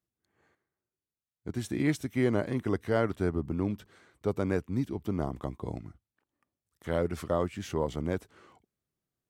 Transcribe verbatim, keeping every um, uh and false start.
Het is de eerste keer na enkele kruiden te hebben benoemd dat Annette niet op de naam kan komen. Kruidenvrouwtjes zoals Annette